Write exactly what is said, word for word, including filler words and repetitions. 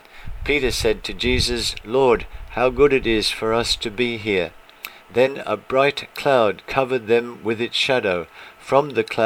Peter said to Jesus, "Lord, how good it is for us to be here." Then a bright cloud covered them with its shadow. From the cloud